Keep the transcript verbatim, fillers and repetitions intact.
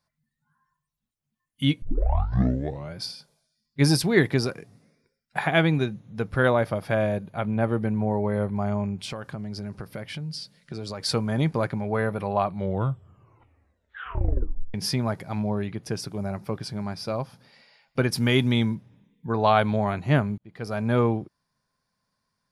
wise, because it's weird because having the the prayer life I've had, I've never been more aware of my own shortcomings and imperfections because there's like so many, but like I'm aware of it a lot more. It can seem like I'm more egotistical in that I'm focusing on myself, but it's made me rely more on him because I know